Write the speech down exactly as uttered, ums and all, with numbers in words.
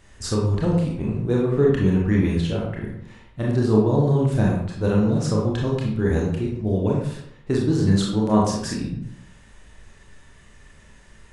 So hotel keeping, we have referred to in a previous chapter, and it is a well-known fact that unless a hotel keeper has a capable wife, his business will not succeed.